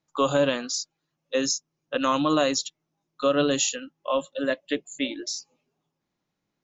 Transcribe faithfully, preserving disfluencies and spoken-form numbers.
coherence is a normalized correlation of electric fields.